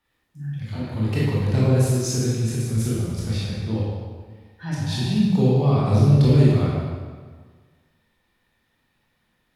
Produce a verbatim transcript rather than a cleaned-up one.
なんか、これ結構ネタバレすせずに説明するのは難しいんだけど、その主はいはい。人公は謎のドライバーに